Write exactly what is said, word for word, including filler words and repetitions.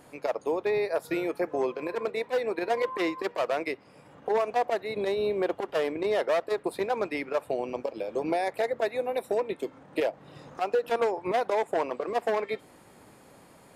ਕਰ ਦੋ ਤੇ ਅਸੀਂ ਉੱਥੇ ਬੋਲ ਦਿੰਦੇ ਤੇ ਮਨਦੀਪ ਭਾਈ ਨੂੰ ਦੇ ਦਾਂਗੇ, ਪੇਜ ਤੇ ਪਾ ਦਾਂਗੇ। ਉਹ ਆਂਦਾ ਭਾਜੀ ਨਹੀਂ ਮੇਰੇ ਕੋਲ ਟਾਈਮ ਨਹੀਂ ਹੈਗਾ ਤੇ ਤੁਸੀਂ ਨਾ ਮਨਦੀਪ ਦਾ ਫੋਨ ਨੰਬਰ ਲੈ ਲਓ। ਮੈਂ ਆਖਿਆ ਕਿ ਭਾਜੀ ਉਹਨਾਂ ਨੇ ਫੋਨ ਨਹੀਂ ਚੁੱਕਿਆ। ਆਂਦੇ ਚਲੋ ਮੈਂ ਦੋ ਫੋਨ ਨੰਬਰ, ਮੈਂ ਫੋਨ ਕੀਤਾ